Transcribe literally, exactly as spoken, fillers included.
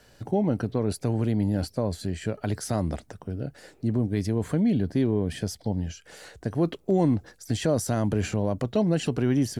Знакомый, который с того времени остался еще Александр такой, да, не будем говорить его фамилию, ты его сейчас вспомнишь. Так вот, он сначала сам пришел, а потом начал приводить